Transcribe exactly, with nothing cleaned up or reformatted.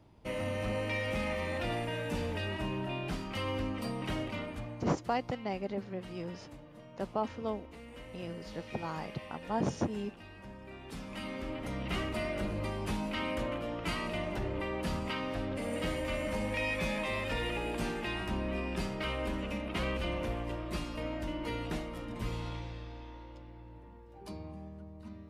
Despite the negative reviews, the Buffalo News replied, "A must-see